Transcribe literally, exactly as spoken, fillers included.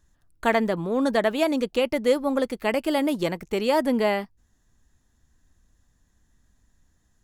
கடந்த மூணு தடவையா நீங்க கேட்டது உங்களுக்கு கிடைக்கலன்னு எனக்கு தெரியாதுங்க.